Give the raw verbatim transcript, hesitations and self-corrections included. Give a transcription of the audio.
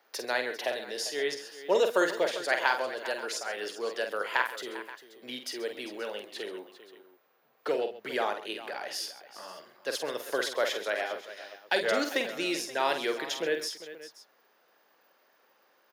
to nine or ten in this series. One of the first questions I have on the Denver side is, will Denver have to, need to, and be willing to go beyond eight guys? Um, that's one of the first questions I have. I do think these non-Jokic minutes